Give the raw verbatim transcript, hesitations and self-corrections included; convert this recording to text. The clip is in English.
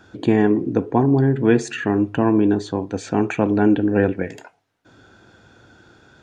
It became the permanent western terminus of the Central London Railway.